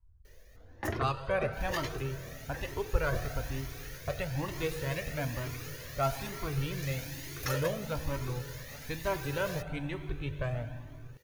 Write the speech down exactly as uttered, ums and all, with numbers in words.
ਸਾਬਕਾ ਰੱਖਿਆ ਮੰਤਰੀ ਅਤੇ ਉਪ ਰਾਸ਼ਟਰਪਤੀ ਅਤੇ ਹੁਣ ਦੇ ਸੈਨੇਟ ਮੈਂਬਰ ਕਾਸਿਮ ਫਹੀਮ ਨੇ ਮਲੋਮ ਜ਼ਫਰ ਨੂੰ ਸਿੱਧਾ ਜ਼ਿਲ੍ਹਾ ਮੁਖੀ ਨਿਯੁਕਤ ਕੀਤਾ ਹੈ।